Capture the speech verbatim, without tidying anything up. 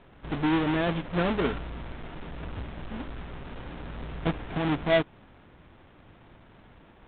to be the magic number. twenty-five